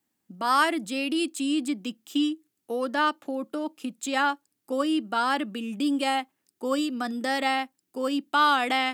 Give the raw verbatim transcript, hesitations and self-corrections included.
बाह्‌र जेह्ड़ी चीज दिक्खी ओह्दा फोटो खिच्चेआ कोई बाह्‌र बिल्डिंग ऐ कोई मंदर ऐ कोई प्हाड़ ऐ